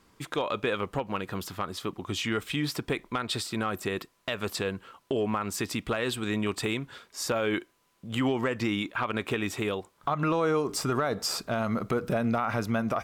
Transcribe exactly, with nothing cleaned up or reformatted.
You've got a bit of a problem when it comes to fantasy football because you refuse to pick Manchester United, Everton or Man City players within your team. So you already have an Achilles heel. I'm loyal to the Reds, um, but then that has meant that